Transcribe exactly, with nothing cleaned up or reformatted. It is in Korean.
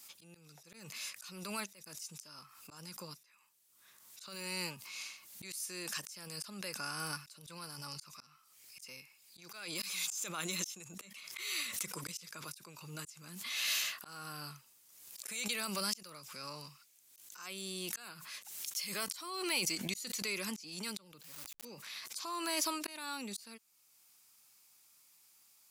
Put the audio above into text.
있는 분들은 감동할 때가 진짜 많을 것 같아요. 저는 뉴스 같이 하는 선배가 전종환 아나운서가 이제 육아 이야기를 진짜 많이 하시는데 듣고 계실까봐 조금 겁나지만 아, 그 얘기를 한번 하시더라고요. 아이가 제가 처음에 이제 뉴스투데이를 한 지 이 년 정도 돼가지고 처음에 선배랑 뉴스 할